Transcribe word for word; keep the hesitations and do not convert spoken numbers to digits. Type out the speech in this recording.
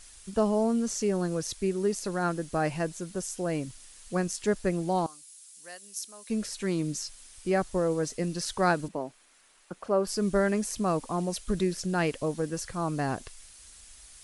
The hole in the ceiling was speedily surrounded by heads of the slain, whence dripping long, red and smoking streams. The uproar was indescribable. A close and burning smoke almost produced night over this combat.